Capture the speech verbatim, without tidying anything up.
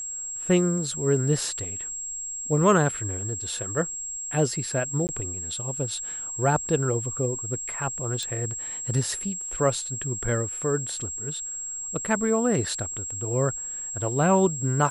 Things were in this state when one afternoon in December, as he sat moping in his office, wrapped in an overcoat with a cap on his head and his feet thrust into a pair of furred slippers, a cabriolet stopped at the door, and a loud knock